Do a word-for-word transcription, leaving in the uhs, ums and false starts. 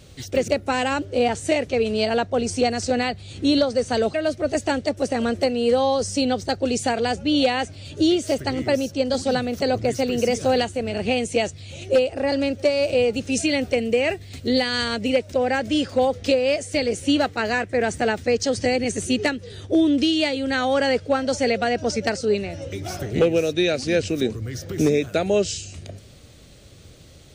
para eh, hacer que viniera la Policía Nacional y los desalojos de los protestantes pues se han mantenido sin obstaculizar las vías y se están permitiendo solamente lo que es el ingreso de las emergencias. Eh, realmente eh, difícil entender. La directora dijo que se les iba a pagar, pero hasta la fecha ustedes necesitan un día y una hora de cuándo se les va a depositar su dinero. Muy buenos días, así es, Zuli. Necesitamos